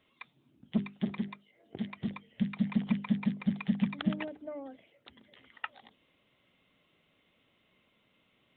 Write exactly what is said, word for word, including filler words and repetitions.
ноль.